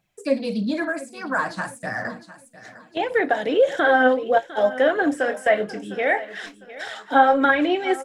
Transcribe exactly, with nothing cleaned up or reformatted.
It's going to be the University of Rochester. Hey everybody, uh, welcome. I'm so excited to be here. Uh, my name is